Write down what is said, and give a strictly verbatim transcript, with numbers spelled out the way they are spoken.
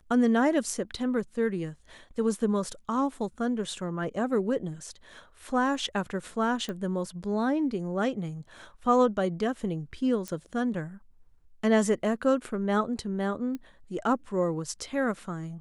On the night of September thirtieth, there was the most awful thunderstorm I ever witnessed, flash after flash of the most blinding lightning, followed by deafening peals of thunder. And as it echoed from mountain to mountain, the uproar was terrifying.